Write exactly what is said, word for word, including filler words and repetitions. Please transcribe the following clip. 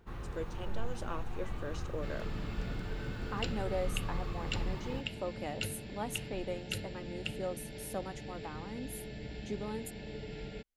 for ten dollars off your first order. I've noticed I have more energy, focus, less cravings, and my mood feels so much more balanced. Jubilance